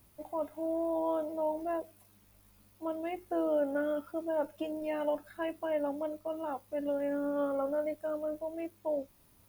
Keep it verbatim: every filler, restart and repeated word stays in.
ขอโทษน้องแบบมันไม่ตื่นน่ะคือแบบกินยาลดไข้ไปแล้วมันก็หลับไปเลยอะแล้วนาฬิกามันก็ไม่ปลุก